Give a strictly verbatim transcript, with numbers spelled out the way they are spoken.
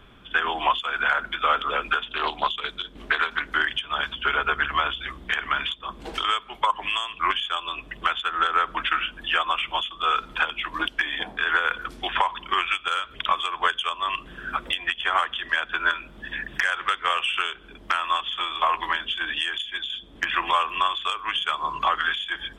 desteği olmasaydı, Hərbi dairələrin desteği olmasaydı, belə bir böyük cinayəti törədə bilməzdi Ermənistan. Və bu baxımdan Rusiyanın məsələlərə bu cür yanaşması da təəccüblü deyil. Elə bu fakt özü də Azərbaycanın indiki hakimiyyətinin Qərbə qarşı mənasız, argumentsiz, yersiz hücumlarındansa Rusiyanın agresiv